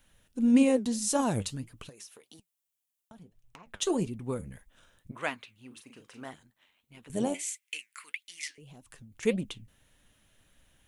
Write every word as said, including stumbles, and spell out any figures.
The mere desire to make a place for evil had actuated Werner. Granting he was the guilty man, nevertheless, it could easily have contributed.